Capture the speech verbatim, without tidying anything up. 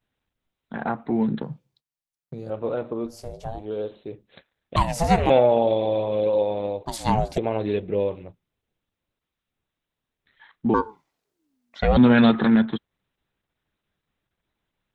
Eh, appunto. Quindi è una, pro- è una produzione di diversi. Eh, Saranno l'ultima mano di LeBron. Boh, secondo me un altro annetto